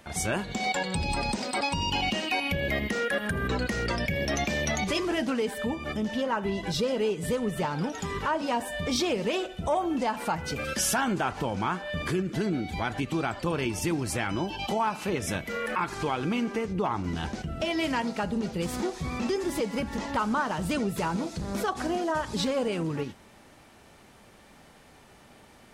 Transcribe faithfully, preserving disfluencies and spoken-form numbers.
Dem Rădulescu, în pielea lui Jere Zeuzeanu, alias Jere, om de afaceri. Sanda Toma, cântând partitura Torei Zeuzeanu, coafeză, actualmente doamnă. Elena Nica Dumitrescu, dându-se drept Tamara Zeuzeanu, socrela Jereului.